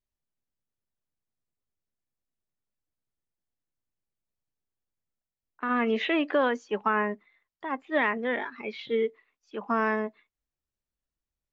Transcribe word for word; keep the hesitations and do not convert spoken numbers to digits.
啊，你是一个喜欢大自然的人，还是喜欢